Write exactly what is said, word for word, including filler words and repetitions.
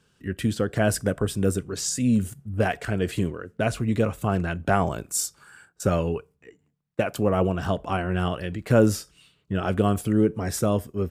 you're too sarcastic, that person doesn't receive that kind of humor. That's where you got to find that balance. So that's what I want to help iron out. And because, you know, I've gone through it myself with